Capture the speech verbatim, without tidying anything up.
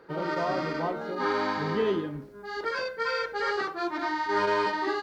Soldaten walsen, the games.